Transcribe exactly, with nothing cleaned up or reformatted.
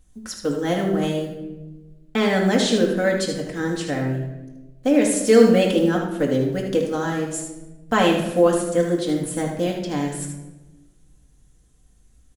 were led away, and unless you have heard to the contrary, they are still making up for their wicked lives by enforced diligence at their task.